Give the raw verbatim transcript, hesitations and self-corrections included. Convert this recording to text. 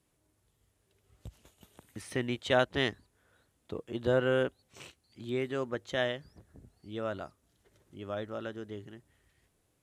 इससे नीचे आते हैं तो इधर ये जो बच्चा है, ये वाला, ये वाइट वाला जो देख रहे हैं,